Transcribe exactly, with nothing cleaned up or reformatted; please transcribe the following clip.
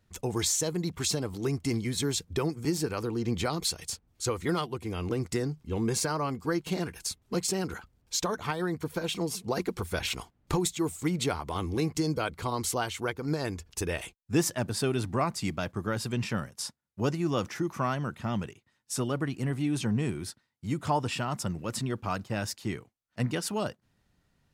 Over seventy percent of LinkedIn users don't visit other leading job sites. So if you're not looking on LinkedIn, you'll miss out on great candidates like Sandra. Start hiring professionals like a professional. Post your free job on linkedin dot com slash recommend today. This episode is brought to you by Progressive Insurance. Whether you love true crime or comedy, celebrity interviews or news, you call the shots on what's in your podcast queue. And guess what?